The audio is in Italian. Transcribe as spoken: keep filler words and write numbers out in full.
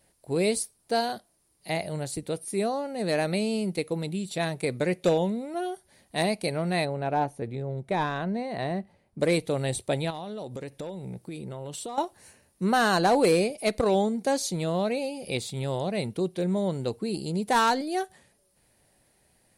Questa è una situazione veramente, come dice anche Breton, eh, che non è una razza di un cane, eh, Breton è spagnolo, o Breton, qui non lo so, ma la U E è pronta, signori e signore, in tutto il mondo, qui in Italia,